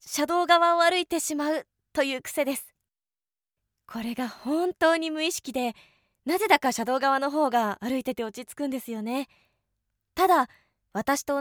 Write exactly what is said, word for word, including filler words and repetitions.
車道側を歩いてしまうという癖です。これが本当に無意識で、なぜだか車道側の方が歩いてて落ち着くんですよね。ただ私と